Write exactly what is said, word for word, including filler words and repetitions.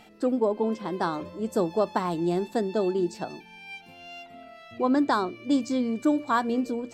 中国共产党已走过百年奋斗历程，我们党立志与中华民族